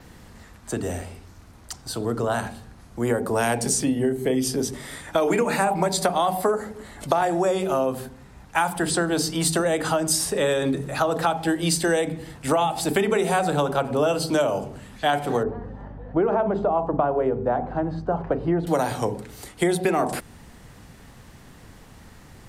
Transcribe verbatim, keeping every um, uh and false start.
today. So we're glad. We are glad to see your faces. Uh, we don't have much to offer by way of after-service Easter egg hunts and helicopter Easter egg drops. If anybody has a helicopter, let us know afterward. We don't have much to offer by way of that kind of stuff, but here's what I hope. Here's been our